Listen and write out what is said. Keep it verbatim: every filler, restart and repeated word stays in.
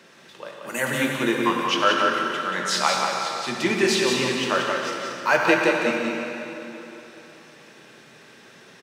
Whenever you put it on the charger and turn it sideways. To do this, you'll need a charger. I picked up the